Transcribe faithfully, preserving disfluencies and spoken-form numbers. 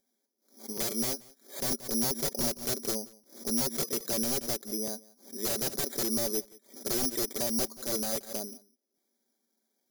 ਵਰਨਾ ਸਨ ਉੱਨੀ ਸੌ ਉਣਹੱਤਰ ਤੋਂ ਉੱਨੀ ਸੌ ਇਕਾਨਵੇਂ ਤੱਕ ਦੀਆਂ ਜ਼ਿਆਦਾਤਰ ਫਿਲਮਾਂ ਵਿੱਚ ਪ੍ਰੇਮ ਚੋਪੜਾ ਮੁੱਖ ਖਲਨਾਇਕ ਸਨ।